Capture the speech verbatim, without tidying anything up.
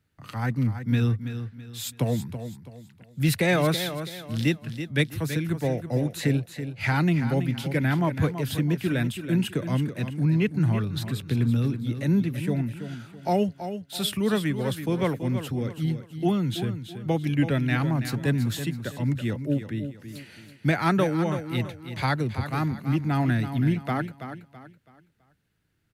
rækken med Storm. Vi skal også lidt væk fra Silkeborg og til Herning, hvor vi kigger nærmere på F C Midtjyllands ønske om, at U nitten-holdet skal spille med i anden division. Og så slutter vi vores fodboldrundtur i Odense, hvor vi lytter nærmere til den musik, der omgiver O B. Med andre ord et pakket program. Mit navn er Emil Bak.